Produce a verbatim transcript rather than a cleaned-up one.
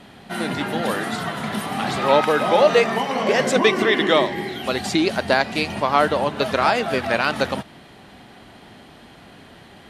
Lindsey Boards. As Robert Bolick gets a big three to go. Maliksi attacking Fajardo on the drive. And Miranda